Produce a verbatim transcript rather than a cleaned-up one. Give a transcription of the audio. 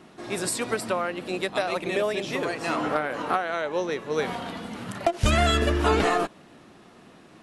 He's a superstar, and you can get that I'm like a million views right now. All right, all right, all right. We'll leave. We'll leave.